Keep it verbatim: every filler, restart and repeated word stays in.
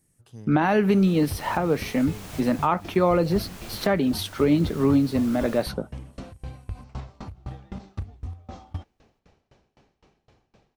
Okay. Malvinius Haversham is an archaeologist studying strange ruins in Madagascar.